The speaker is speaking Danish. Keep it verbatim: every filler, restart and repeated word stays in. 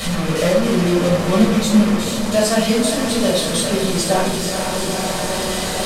alle elever undervisning, der tager hensyn til deres forskellige status.